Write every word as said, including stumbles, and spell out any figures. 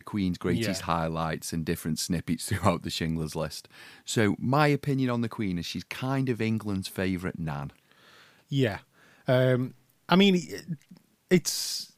Queen's greatest yeah. highlights and different snippets throughout the Schindler's List. So my opinion on the Queen is she's kind of England's favourite Nan. Yeah. Um, I mean, it's